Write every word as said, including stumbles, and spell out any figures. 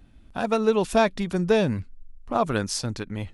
I have a little fact even then. Providence sent it me.